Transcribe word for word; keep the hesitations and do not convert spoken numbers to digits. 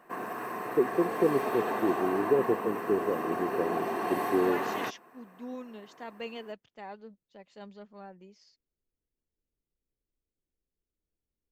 Como temos conseguido, já bastante anos, então, porque... Achas que o Dune está bem adaptado, já que estamos a falar disso?